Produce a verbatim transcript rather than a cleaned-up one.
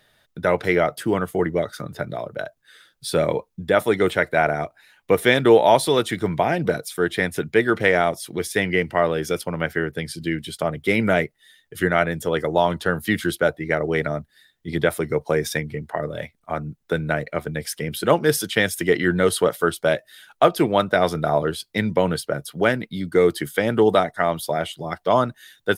That'll pay out two hundred forty bucks on a ten dollar bet. So definitely go check that out. But FanDuel also lets you combine bets for a chance at bigger payouts with same game parlays. That's one of my favorite things to do just on a game night. If you're not into like a long-term futures bet that you got to wait on, you can definitely go play a same game parlay on the night of a Knicks game. So don't miss the chance to get your no sweat first bet up to one thousand dollars in bonus bets when you go to FanDuel.com slash locked on. That's